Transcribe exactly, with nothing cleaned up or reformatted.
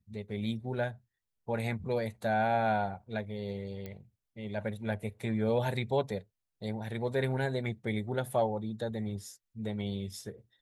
de películas. Por ejemplo, está la que, eh, la, per- la que escribió Harry Potter. Eh, Harry Potter es una de mis películas favoritas, de mis, de mis, eh,